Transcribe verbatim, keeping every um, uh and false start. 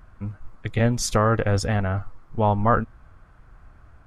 again starred as Anna, while Martin